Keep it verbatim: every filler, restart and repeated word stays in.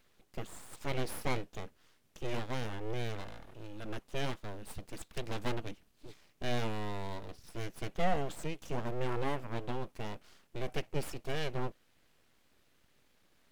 que c'est le Celte qui aurait amené euh, la matière, euh, cet esprit de la vannerie. Et euh, c'est, c'est eux aussi qui auraient mis en œuvre donc, euh, les technicités. Donc,